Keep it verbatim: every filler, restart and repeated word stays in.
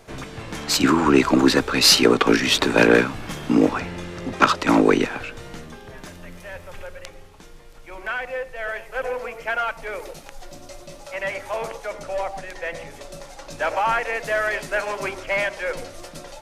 Si vous voulez qu'on vous apprécie à votre juste valeur, mourrez ou partez en voyage. United, there is little we cannot do in a host of cooperative ventures. Divided, there is little we can do.